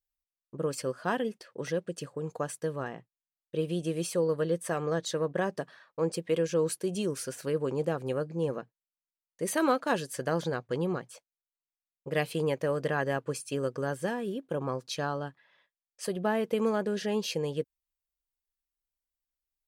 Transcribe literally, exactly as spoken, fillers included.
— бросил Харальд, уже потихоньку остывая. При виде веселого лица младшего брата он теперь уже устыдился своего недавнего гнева. «Ты сама, кажется, должна понимать». Графиня Теодрада опустила глаза и промолчала. Судьба этой молодой женщины